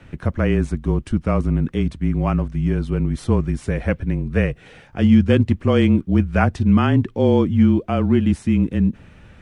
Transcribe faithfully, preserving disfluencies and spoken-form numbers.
a couple of years ago, two thousand eight being one of the years when we saw this uh, happening there. Are you then deploying with that in mind, or you are really seeing an